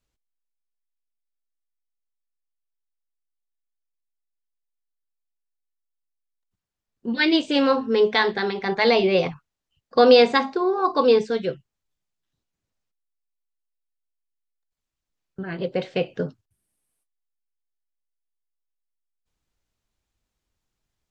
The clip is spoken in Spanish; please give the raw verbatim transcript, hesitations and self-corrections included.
Buenísimo, me encanta, me encanta la idea. ¿Comienzas tú o comienzo yo? Vale, perfecto.